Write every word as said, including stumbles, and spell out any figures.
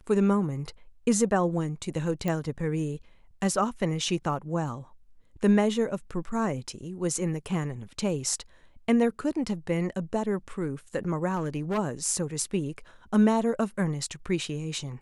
For the moment, Isabelle went to the Hôtel de Paris as often as she thought well. The measure of propriety was in the canon of taste, and there couldn't have been a better proof that morality was, so to speak, a matter of earnest appreciation.